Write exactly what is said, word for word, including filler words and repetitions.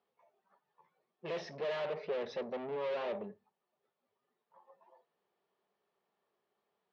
"Let's get out of here," said the new arrival.